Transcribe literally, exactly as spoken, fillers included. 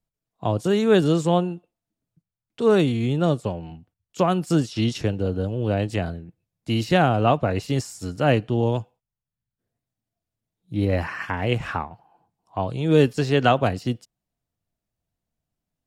哦，这意味着是说，对于那种专制集权的人物来讲，底下老百姓死再多也还好，哦，因为这些老百姓